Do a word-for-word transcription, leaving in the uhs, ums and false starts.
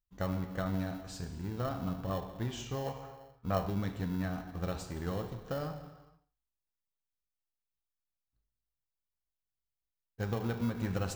κάνουμε κάμια σελίδα, να πάω πίσω, να δούμε και μια δραστηριότητα. Εδώ βλέπουμε τη δραστηριότητα.